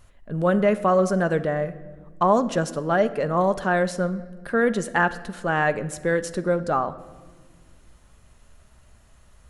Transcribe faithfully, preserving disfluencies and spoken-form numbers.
And one day follows another day, all just alike and all tiresome. Courage is apt to flag and spirits to grow dull.